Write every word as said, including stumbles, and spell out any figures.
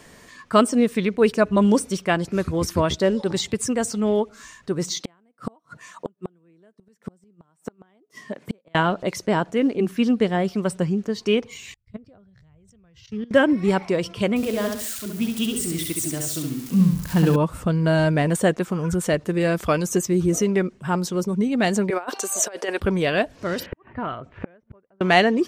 Konstantin Philippou, ich glaube, man muss dich gar nicht mehr groß vorstellen. Du bist Spitzengastronom, du bist Sternekoch und Manuela, du bist quasi Mastermind, P R-Expertin in vielen Bereichen, was dahinter steht. Könnt ihr eure Reise mal schildern? Wie habt ihr euch kennengelernt und wie geht es in die Spitzengastronomie? Hallo auch von äh, meiner Seite, von unserer Seite. Wir freuen uns, dass wir hier sind. Wir haben sowas noch nie gemeinsam gemacht. Das ist heute eine Premiere. First Podcast. Also meiner nicht,